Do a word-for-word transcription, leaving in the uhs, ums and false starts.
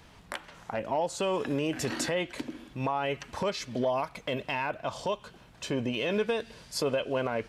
I also need to take my push block and add a hook to the end of it so that when I